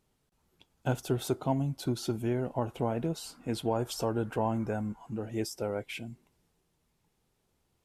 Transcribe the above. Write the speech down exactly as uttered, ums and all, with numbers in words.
After succumbing to severe arthritis, his wife started drawing them under his direction.